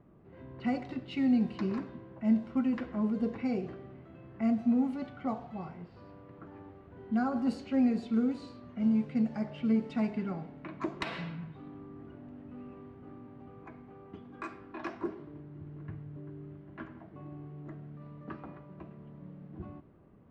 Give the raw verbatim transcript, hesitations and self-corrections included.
Take the tuning key and put it over the peg and move it clockwise. Now the string is loose and you can actually take it off.